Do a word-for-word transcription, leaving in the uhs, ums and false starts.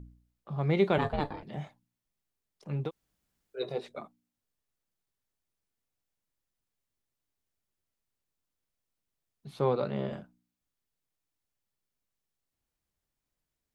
アメリカに行くんだよね。うん、どこれ確か。そうだね。